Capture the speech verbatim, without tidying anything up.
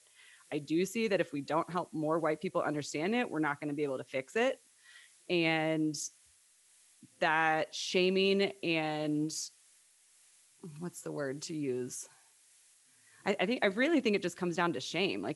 I do see that if we don't help more white people understand it, we're not going to be able to fix it. And that shaming and what's the word to use? I, I think, I really think it just comes down to shame. Like